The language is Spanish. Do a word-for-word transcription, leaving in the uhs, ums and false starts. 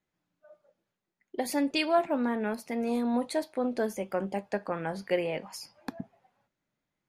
Los antiguos romanos tenían muchos puntos de contacto con los griegos.